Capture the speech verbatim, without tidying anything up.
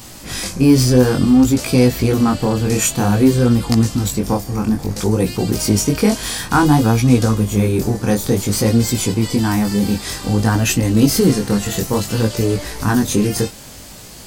iz muzike, filma, pozorišta, vizualnih umetnosti, popularne kulture i publicistike, a najvažniji događaji u predstojećoj sedmici će biti najavljeni u današnjoj emisiji. Za to će se postarati Ana Ćirica.